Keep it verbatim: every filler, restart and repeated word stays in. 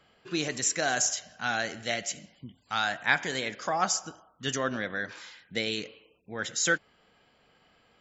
We had discussed uh, that uh, after they had crossed the Jordan River, they were certain